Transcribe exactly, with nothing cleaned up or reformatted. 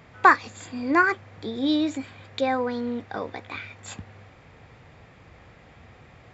but not use going over that.